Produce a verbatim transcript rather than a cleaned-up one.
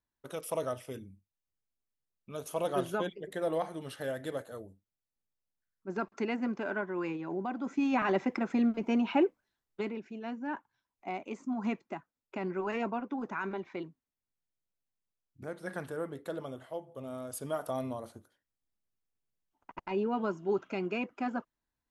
بعد كده اتفرج على الفيلم. انك تتفرج على بالظبط الفيلم كده لوحده مش هيعجبك قوي. بالظبط، لازم تقرا الروايه. وبرضو في على فكره فيلم تاني حلو غير الفيل الازرق، آه اسمه هيبتا، كان روايه برضو واتعمل فيلم. ده ده كان تقريبا بيتكلم عن الحب، انا سمعت عنه على فكرة. ايوه مظبوط، كان جايب كذا